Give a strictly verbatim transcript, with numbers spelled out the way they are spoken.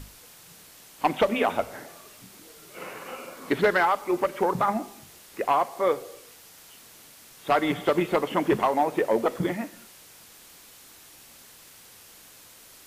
हम सभी आहत हैं। इसलिए मैं आपके ऊपर छोड़ता हूं कि आप सारी सभी सदस्यों की भावनाओं से अवगत हुए हैं।